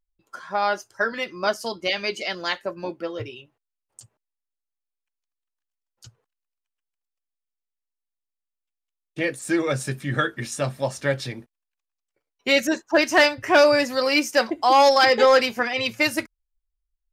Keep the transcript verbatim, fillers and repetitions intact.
cause permanent muscle damage and lack of mobility. Can't sue us if you hurt yourself while stretching. It says Playtime Co. is released of all liability from any physical